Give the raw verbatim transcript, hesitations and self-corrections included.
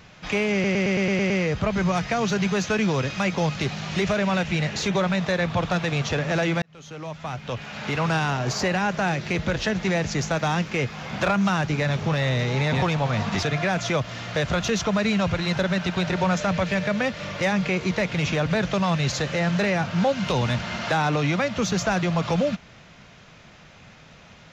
che proprio a causa di questo rigore, ma i conti li faremo alla fine. Sicuramente era importante vincere e la Juventus lo ha fatto in una serata che per certi versi è stata anche drammatica in, alcune, in alcuni momenti. Ringrazio eh, Francesco Marino per gli interventi qui in tribuna stampa a fianco a me, e anche i tecnici Alberto Nonis e Andrea Montone dallo Juventus Stadium. Comunque